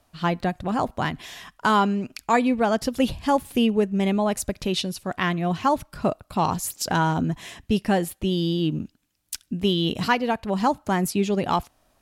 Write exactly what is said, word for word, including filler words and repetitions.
high deductible health plan. Um, are you relatively healthy with minimal expectations for annual health co- costs? Um, because the the high deductible health plans usually offer